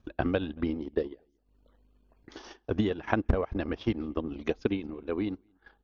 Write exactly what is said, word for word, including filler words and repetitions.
الامل بين يديا. هذه اللي حنتها واحنا ماشيين من ضمن القصرين ولا وين